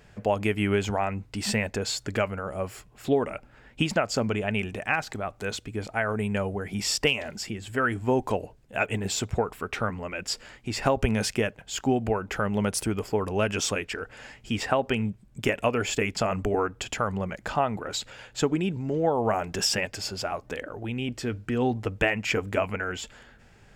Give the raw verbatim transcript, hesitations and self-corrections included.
I'll give you is Ron DeSantis, the governor of Florida. He's not somebody I needed to ask about this because I already know where he stands. He is very vocal in his support for term limits. He's helping us get school board term limits through the Florida legislature. He's helping get other states on board to term limit Congress. So we need more Ron DeSantises out there. We need to build the bench of governors